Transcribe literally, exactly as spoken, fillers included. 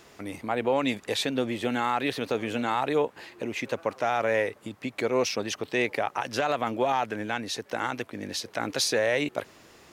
Mario Boni, essendo visionario, essendo stato visionario, è riuscito a portare il Picchio Rosso, la discoteca, già all'avanguardia negli anni settanta, quindi nel settantasei.